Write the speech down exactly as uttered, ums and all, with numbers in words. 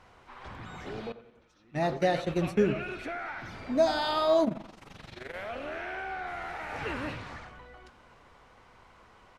Mad dash against who? No!